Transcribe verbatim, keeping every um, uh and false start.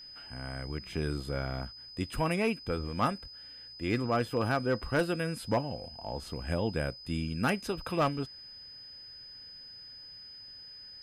uh, which is uh, the twenty-eighth of the month. The Edelweiss will have their President's Ball, also held at the Knights of Columbus